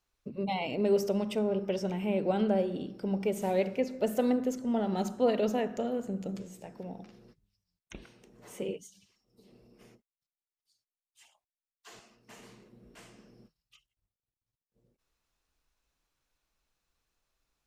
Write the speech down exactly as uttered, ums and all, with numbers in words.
Me, me gustó mucho el personaje de Wanda y como que saber que supuestamente es como la más poderosa de todas, entonces está como, sí, sí.